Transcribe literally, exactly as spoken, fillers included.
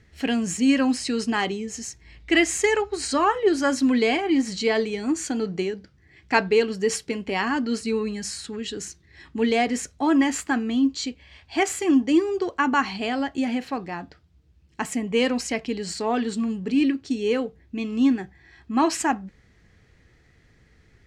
Franziram-se os narizes, cresceram os olhos às mulheres de aliança no dedo, cabelos despenteados e unhas sujas, mulheres honestamente recendendo a barrela e a refogado. Acenderam-se aqueles olhos num brilho que eu, menina, mal sabia